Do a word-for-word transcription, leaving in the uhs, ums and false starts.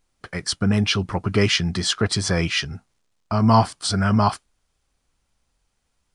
exponential propagation discretization. I'm off and I'm off.